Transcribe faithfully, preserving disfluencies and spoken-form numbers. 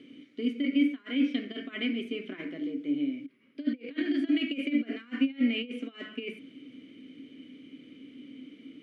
तो इस तरह के सारे शंकरपारे में से फ्राई कर लेते हैं। तो देखा ना दोस्तों हमने कैसे बना दिया नए स्वाद के